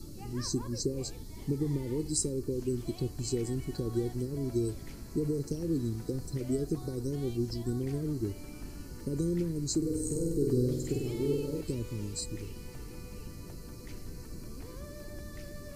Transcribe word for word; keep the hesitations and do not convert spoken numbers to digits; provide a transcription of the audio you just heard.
ریشه ریشه‌اش ما به موادی سر کار داریم که تا پیش از این تو طبیعت نبوده، یا بهتر بگیم در طبیعت بدن و وجود ما نبوده. بدن ما همیشه با خاک و درخت و هوا و آب در تماس بوده.